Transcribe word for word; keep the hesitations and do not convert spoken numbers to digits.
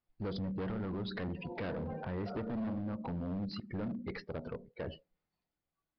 Los meteorólogos calificaron a este fenómeno como un ciclón extratropical.